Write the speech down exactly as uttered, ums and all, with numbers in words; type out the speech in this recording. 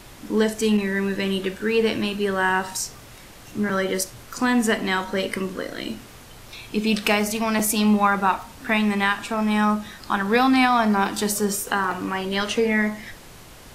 lifting or remove any debris that may be left, and really just cleanse that nail plate completely. If you guys do want to see more about preparing the natural nail on a real nail and not just this um, my nail trainer